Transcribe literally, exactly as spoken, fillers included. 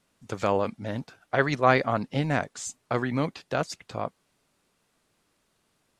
development, I rely on NX, a remote desktop.